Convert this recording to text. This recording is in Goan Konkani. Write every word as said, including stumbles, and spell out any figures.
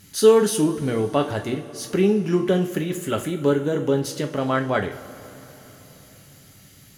चड सूट मेळोवपा खातीर spring gluten free fluffy burger बन्सचें प्रमाण वाडय.